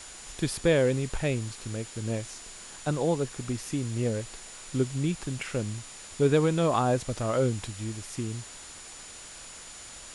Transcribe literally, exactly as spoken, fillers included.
to spare any pains to make the nest, and all that could be seen near it looked neat and trim, though there were no eyes but our own to view the scene.